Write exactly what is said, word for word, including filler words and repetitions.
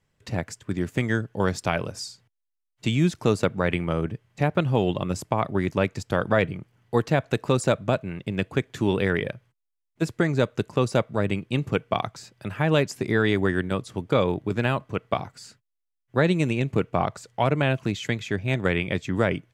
text with your finger or a stylus. To use close-up writing mode, tap and hold on the spot where you'd like to start writing, or tap the close-up button in the Quick Tool area. This brings up the close-up writing input box and highlights the area where your notes will go with an output box. Writing in the input box automatically shrinks your handwriting as you write,